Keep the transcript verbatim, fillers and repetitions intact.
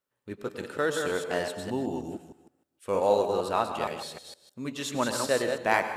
We put the cursor as move for all of those objects. And we just want to set it back